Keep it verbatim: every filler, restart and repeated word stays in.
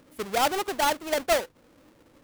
ఫిర్యాదులకు దారితీయడంతో